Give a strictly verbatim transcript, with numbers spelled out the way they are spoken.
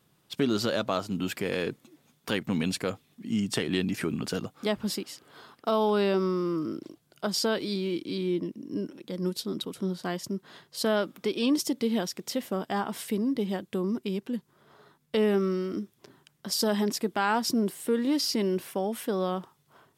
Spillet så er bare sådan, du skal dræbe nogle mennesker i Italien i fjortenhundredetallet. Ja, præcis. Og, øhm, og så i, i ja, nutiden to tusind og seksten, så det eneste, det her skal til for, er at finde det her dumme æble. Øhm, så han skal bare sådan følge sine forfædre